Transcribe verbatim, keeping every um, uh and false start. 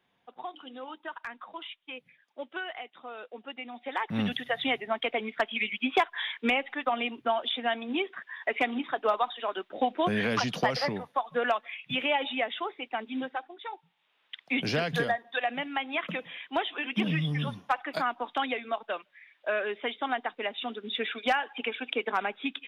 prendre une hauteur, un croche-pied. On peut être, on peut dénoncer l'acte. Mmh. De toute façon, il y a des enquêtes administratives et judiciaires. Mais est-ce que dans les, dans, chez un ministre, est-ce qu'un ministre doit avoir ce genre de propos? Il réagit trop à chaud. Aux forces de l'ordre. Il réagit à chaud, c'est indigne de sa fonction. Jacques. De la, de la même manière que moi, je veux dire juste une chose parce que c'est important. Il y a eu mort d'homme. Euh, s'agissant de l'interpellation de M. Chouviat, c'est quelque chose qui est dramatique.